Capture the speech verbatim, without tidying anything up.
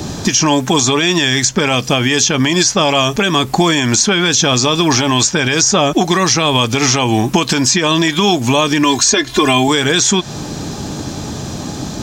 Tično upozorenje eksperata Vijeća ministara prema kojem sve veća zaduženost er esa ugrožava državu. Potencijalni dug vladinog sektora u er esu